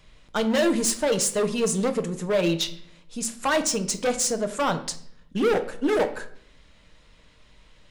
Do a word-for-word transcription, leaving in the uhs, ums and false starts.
I know his face, though he is livid with rage. He's fighting to get to the front. Look, look!"